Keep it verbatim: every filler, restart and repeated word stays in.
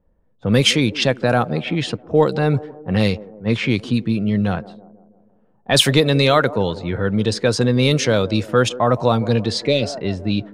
So make sure you check that out. Make sure you support them. And hey, make sure you keep eating your nuts. As for getting in the articles, you heard me discuss it in the intro. The first article I'm going to discuss is the